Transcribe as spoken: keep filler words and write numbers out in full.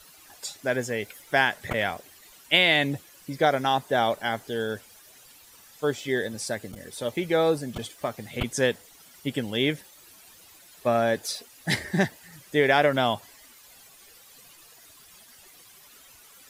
That is a fat payout. And he's got an opt-out after first year and the second year. So if he goes and just fucking hates it, he can leave. But, dude, I don't know.